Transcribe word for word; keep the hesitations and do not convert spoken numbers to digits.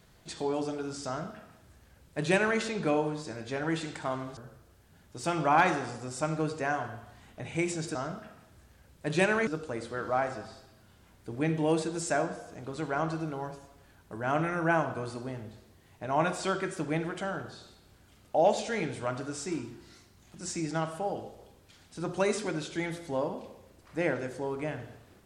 toils under the sun. A generation goes and a generation comes. The sun rises as the sun goes down and hastens to the sun. A generation is the place where it rises. The wind blows to the south and goes around to the north. Around and around goes the wind. And on its circuits the wind returns. All streams run to the sea, but the sea is not full. To the place where the streams flow, there they flow again.